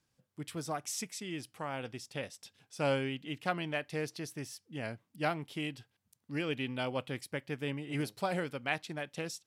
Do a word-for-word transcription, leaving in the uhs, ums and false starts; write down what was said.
which was like six years prior to this test. So he'd, he'd come in that test, just this, you know, young kid, really didn't know what to expect of him. He was player of the match in that test.